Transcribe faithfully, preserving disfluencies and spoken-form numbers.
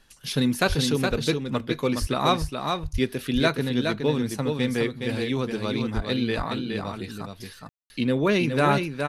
שנמצא כשהוא מדבק בקול סלעיו, תהיה תפילה כנגד ליבו ונמצא מקיים והיו הדברים האלה על לבביך. In a way that